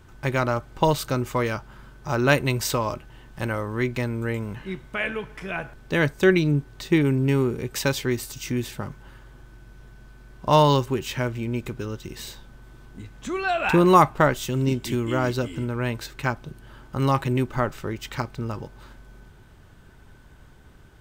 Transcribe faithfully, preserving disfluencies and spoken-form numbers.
I got a pulse gun for you, a lightning sword, and a Regan ring. There are thirty-two new accessories to choose from, all of which have unique abilities. To unlock parts, you'll need to rise up in the ranks of captain. Unlock a new part for each captain level.